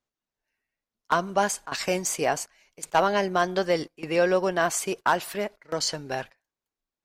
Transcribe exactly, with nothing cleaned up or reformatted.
Ambas agencias estaban al mando del ideólogo nazi Alfred Rosenberg.